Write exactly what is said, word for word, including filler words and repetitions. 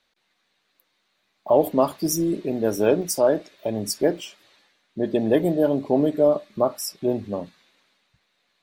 Auch machte sie in derselben Zeit einen Sketch mit dem legendären Komiker Max Lindner.